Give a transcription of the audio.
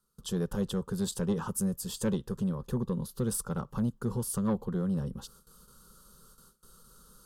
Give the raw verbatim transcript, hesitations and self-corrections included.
途中で体調を崩したり発熱したり、時には極度のストレスからパニック発作が起こるようになりました。